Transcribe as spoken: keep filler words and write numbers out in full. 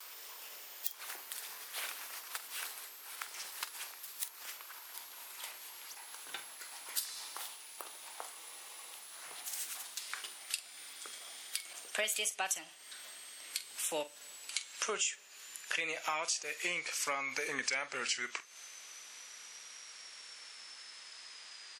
Press this button for push. Cleaning out the ink from the ink damper to